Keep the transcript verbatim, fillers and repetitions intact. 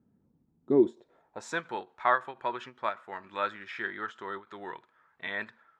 Ghost, a simple, powerful publishing platform that allows you to share your story with the world. And